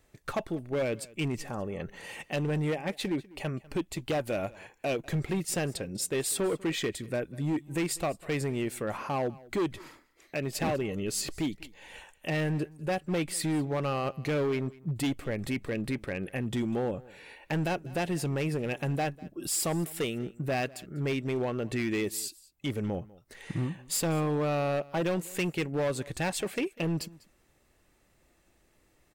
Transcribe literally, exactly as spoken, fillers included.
a couple of words in Italian, and when you actually can put together a complete sentence, they're so appreciative that you, they start praising you for how good an Italian you speak, and that makes you want to go in deeper and deeper and deeper and, and do more, and that that is amazing, and, and that's something that made me want to do this even more. Mm-hmm. So uh, I don't think it was a catastrophe, and